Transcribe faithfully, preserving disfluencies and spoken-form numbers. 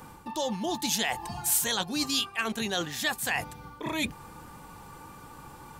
Multijet, se la guidi entri nel jet set. Ric